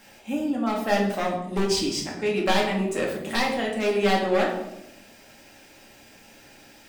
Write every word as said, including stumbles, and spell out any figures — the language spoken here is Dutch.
Helemaal fan van litchis. Nou kun je die bijna niet uh, verkrijgen het hele jaar door.